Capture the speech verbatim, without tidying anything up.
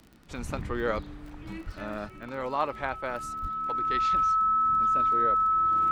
In Central Europe, uh, and there are a lot of half-assed publications in Central Europe.